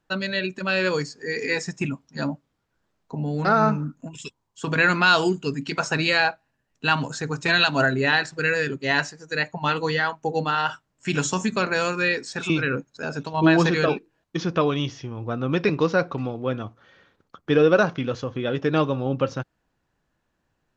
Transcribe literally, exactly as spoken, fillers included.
también el tema de The Voice, eh, ese estilo, digamos, como Ah, un, un su- superhéroe más adulto, de qué pasaría, la, mo- se cuestiona la moralidad del superhéroe, de lo que hace, etcétera, es como algo ya un poco más filosófico alrededor de ser sí. superhéroe, o sea, se toma más en Uh, eso serio está, el... eso está buenísimo. Cuando meten cosas como, bueno, pero de verdad filosófica, ¿viste? No como un personaje.